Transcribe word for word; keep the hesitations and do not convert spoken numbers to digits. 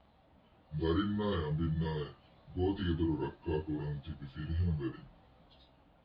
ބަރިންނާއި އަނބިންނާއި ގޯތިގެ ދޮރު ރައްކާކުރަން ތިބި ފިރިހަންވެރިން